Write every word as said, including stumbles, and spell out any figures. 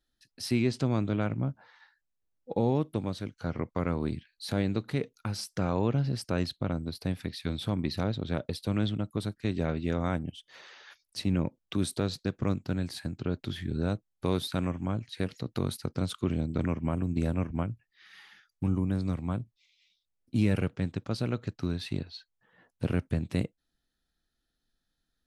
¿Sigues tomando el arma o tomas el carro para huir? Sabiendo que hasta ahora se está disparando esta infección zombie, ¿sabes? O sea, esto no es una cosa que ya lleva años, sino tú estás de pronto en el centro de tu ciudad, todo está normal, ¿cierto? Todo está transcurriendo normal, un día normal, un lunes normal, y de repente pasa lo que tú decías. De repente